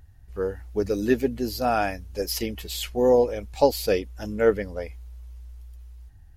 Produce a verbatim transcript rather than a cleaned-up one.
with a livid design that seemed to swirl and pulsate unnervingly.